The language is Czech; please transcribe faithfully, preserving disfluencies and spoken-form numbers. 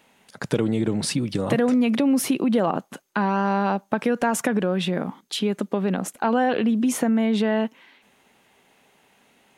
Kterou někdo musí udělat. Kterou někdo musí udělat. A pak je otázka, kdo, že jo? Čí je to povinnost. Ale líbí se mi, že